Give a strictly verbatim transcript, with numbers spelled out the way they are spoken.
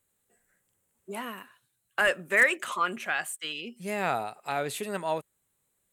Yeah. Uh, very contrasty. Yeah, I was treating them all